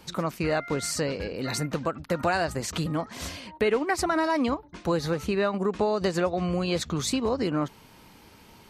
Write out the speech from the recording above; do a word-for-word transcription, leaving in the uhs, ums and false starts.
Es conocida pues eh, en las temporadas de esquí, ¿no? Pero una semana al año pues recibe a un grupo desde luego muy exclusivo de unos